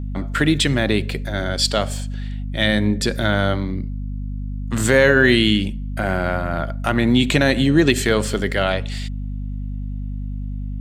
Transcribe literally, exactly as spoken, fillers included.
pretty dramatic uh, stuff, and um, very. Uh, I mean, you can uh, you really feel for the guy.